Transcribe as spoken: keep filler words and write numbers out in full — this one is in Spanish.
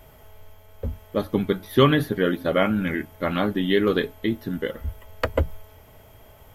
Las competiciones se realizarán en el canal de hielo de Altenberg.